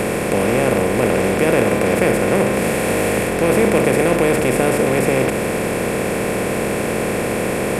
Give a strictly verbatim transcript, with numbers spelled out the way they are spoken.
podía, bueno, limpiar el autodefensa, ¿no? Pues sí, porque si no, pues quizás hubiese